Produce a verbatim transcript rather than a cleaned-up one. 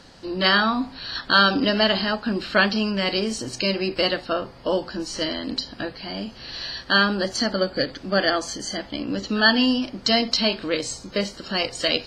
Now, um, no matter how confronting that is, it's going to be better for all concerned, okay? Um, let's have a look at what else is happening. With money, don't take risks. Best to play it safe.